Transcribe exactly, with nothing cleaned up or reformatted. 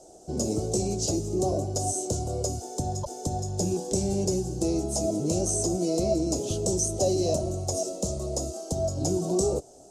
Не тычет нос, и перед этим не сумеешь устоять. Любовь